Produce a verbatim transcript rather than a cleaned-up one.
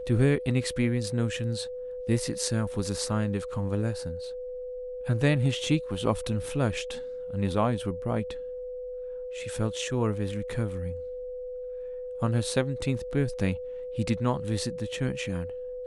To her inexperienced notions, this itself was a sign of convalescence. And then his cheek was often flushed, and his eyes were bright. She felt sure of his recovering. On her seventeenth birthday, he did not visit the churchyard.